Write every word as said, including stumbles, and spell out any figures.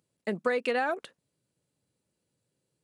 and break it out?